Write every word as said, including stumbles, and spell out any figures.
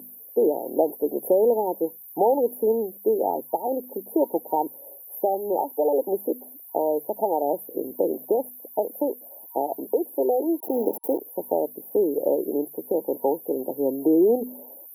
Det er Landsdækkende Taleradio. Morgenrutinen, det er et dejligt kulturprogram, som også spiller lidt musik, og så kommer der også en dagens gæst altid. Og om ikke så længe, tid, så får jeg besøg af en instruktør på en forestilling, der hedder Løven,